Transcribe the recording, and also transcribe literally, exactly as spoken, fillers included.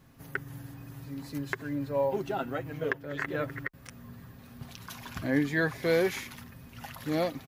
As you can see, the screen's all... Oh, John, right in the middle. Yep. There's your fish. Yep.